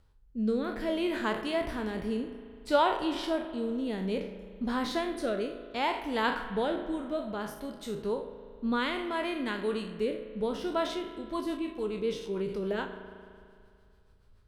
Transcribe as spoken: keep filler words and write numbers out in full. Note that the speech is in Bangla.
নোয়াখালীর হাতিয়া থানাধীন চরঈশ্বর ইউনিয়নের ভাসানচরে এক লাখ বলপূর্বক বাস্তুচ্যুত মায়ানমারের নাগরিকদের বসবাসের উপযোগী পরিবেশ গড়ে তোলা।